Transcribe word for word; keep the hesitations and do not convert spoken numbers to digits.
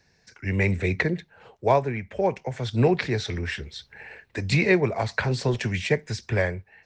remain vacant. While the report offers no clear solutions, the D A will ask Council to reject this plan